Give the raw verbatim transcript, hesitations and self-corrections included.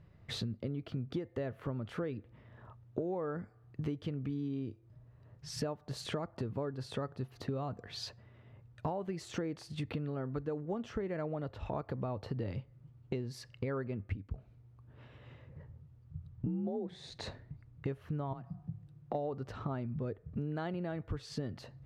and, and you can get that from a trait, or they can be self-destructive or destructive to others. All these traits that you can learn, but the one trait that I want to talk about today is arrogant people. Most, if not all the time, but ninety-nine percent